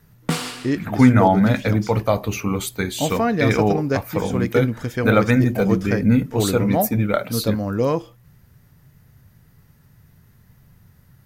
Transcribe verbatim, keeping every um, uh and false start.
il cui nome è riportato sullo stesso enfin, e o a fronte della vendita di beni o servizi diversi.